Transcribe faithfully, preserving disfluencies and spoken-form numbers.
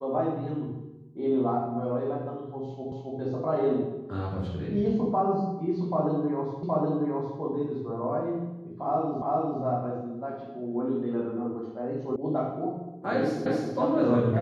só vai vendo ele lá como herói e vai dando recompensa pra ele. Ah, pode crer. E isso faz, isso faz ele ganhar os, faz ele ganhar os poderes do herói e faz, faz a, faz ele dar, tipo, o olho dele é da mesma cor diferente, muda a cor. Ah, ele, ele se torna um herói, no